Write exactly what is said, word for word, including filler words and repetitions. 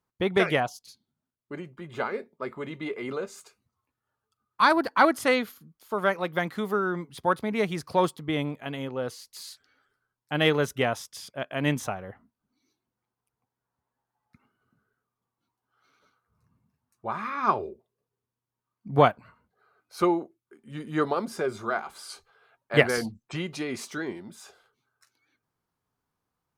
Big, big yeah. guest. Would he be giant? Like, would he be A-list? I would I would say for like Vancouver sports media, he's close to being an A-list, an A-list guest, an insider. Wow. What? So you, your mom says refs, and yes. then D J streams.